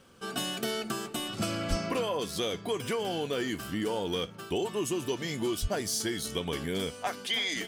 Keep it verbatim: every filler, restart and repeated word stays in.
Prosa, cordiona e viola, todos os domingos às seis da manhã, aqui